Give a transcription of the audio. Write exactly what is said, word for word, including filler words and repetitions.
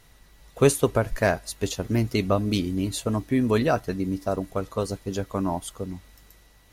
Questo perché, specialmente i bambini, sono più invogliati ad imitare un qualcosa che già conoscono.